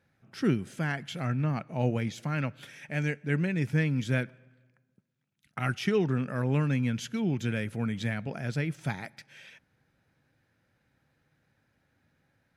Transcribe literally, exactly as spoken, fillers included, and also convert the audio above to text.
True, facts are not always final. And there, there are many things that our children are learning in school today, for an example, as a fact.